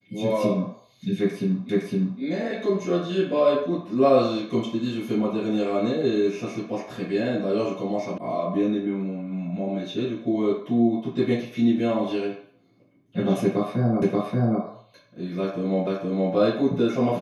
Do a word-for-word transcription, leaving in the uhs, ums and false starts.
Voilà. Effectivement, effectivement, effectivement. Mais comme tu as dit, bah écoute, là, je- comme je t'ai dit, je fais ma dernière année et ça se passe très bien. D'ailleurs, je commence à, à bien aimer mon, mon métier. Du coup, euh, tout, tout est bien qui finit bien, on dirait. Eh On ben, dirait. c'est parfait alors. Exactement, exactement. Bah écoute, ça m'a